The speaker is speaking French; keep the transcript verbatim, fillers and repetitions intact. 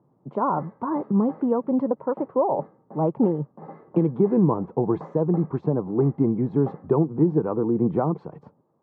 job, but might be open to the perfect role, like me. In a given month, over seventy percent of LinkedIn users don't visit other leading job sites.